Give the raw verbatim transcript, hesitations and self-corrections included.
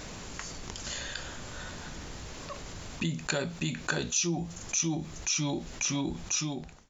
Пика Пикачу, чу чу чу чу.